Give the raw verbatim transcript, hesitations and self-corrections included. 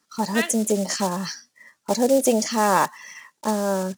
ขอโทษจริง ๆ ค่ะ ขอโทษจริง ๆ ค่ะ เอ่อ